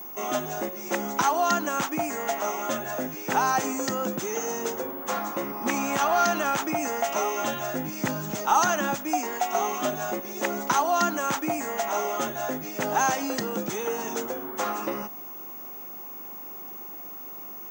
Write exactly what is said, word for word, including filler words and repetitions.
I wanna be okay. Are you okay? Me, I wanna be okay. I wanna be okay. I wanna be okay. Are you okay?